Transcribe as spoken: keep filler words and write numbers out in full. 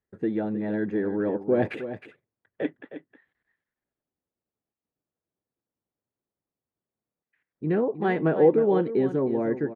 the young energy real quick. You know, my, my older one is a larger